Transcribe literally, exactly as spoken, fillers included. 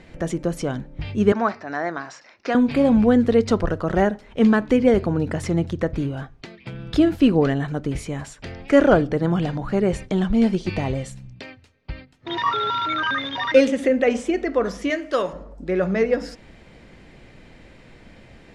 esta situación y demuestran además que aún queda un buen trecho por recorrer en materia de comunicación equitativa. ¿Quién figura en las noticias? ¿Qué rol tenemos las mujeres en los medios digitales? El sesenta y siete por ciento de los medios